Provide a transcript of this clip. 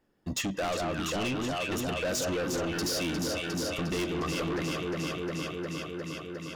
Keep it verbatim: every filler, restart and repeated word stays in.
In two thousand twenty is the best we are going to see from David Montgomery.